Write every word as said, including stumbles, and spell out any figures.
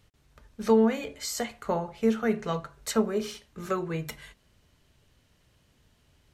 Ddoe seco hirhoedlog tywyll fywyd.